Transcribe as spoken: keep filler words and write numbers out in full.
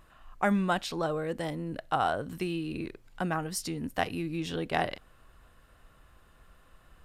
are much lower than uh, the amount of students that you usually get.